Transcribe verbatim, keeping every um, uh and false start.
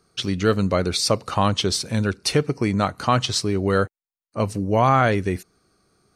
driven by their subconscious, and they're typically not consciously aware of why they